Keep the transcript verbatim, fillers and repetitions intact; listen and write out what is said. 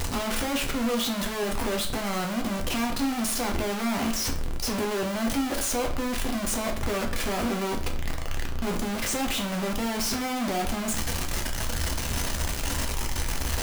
Our fresh provisions were of course gone, and the captain had stopped our rice, so that we had nothing but salt beef and salt pork throughout the week, with the exception of a very small death in the